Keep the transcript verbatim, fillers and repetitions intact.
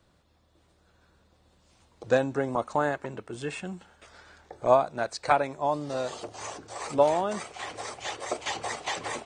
Then bring my clamp into position. All right, and that's cutting on the line.